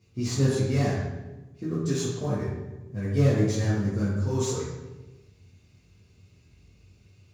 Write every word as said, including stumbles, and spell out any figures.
He sniffed again. He looked disappointed, and again examined the gun closely.